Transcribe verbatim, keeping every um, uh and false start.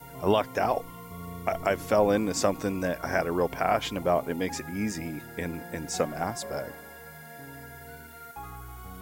I lucked out. I, I fell into something that I had a real passion about. It makes it easy in, in some aspect.